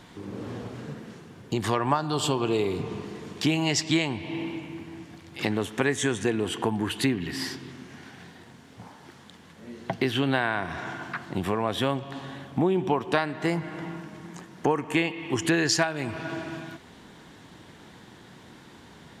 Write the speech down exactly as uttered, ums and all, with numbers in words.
informando sobre quién es quién en los precios de los combustibles. Es una información muy importante porque ustedes saben